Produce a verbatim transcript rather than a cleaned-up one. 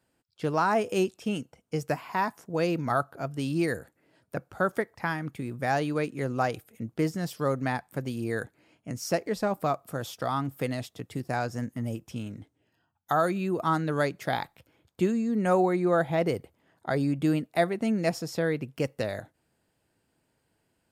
July eighteenth is the halfway mark of the year, the perfect time to evaluate your life and business roadmap for the year and set yourself up for a strong finish to two thousand eighteen. Are you on the right track? Do you know where you are headed? Are you doing everything necessary to get there?